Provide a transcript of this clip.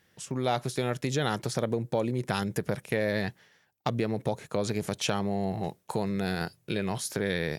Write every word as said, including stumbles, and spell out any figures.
sulla questione artigianato sarebbe un po' limitante perché abbiamo poche cose che facciamo con le nostre